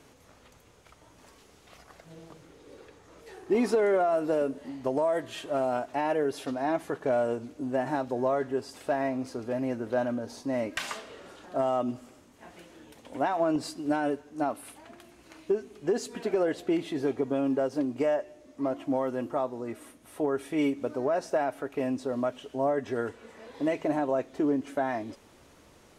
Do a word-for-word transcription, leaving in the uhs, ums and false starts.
These are uh, the, the large uh, adders from Africa that have the largest fangs of any of the venomous snakes. Um, well, that one's not, not this particular species of gaboon doesn't get much more than probably four feet, but the West Africans are much larger, and they can have like two inch fangs.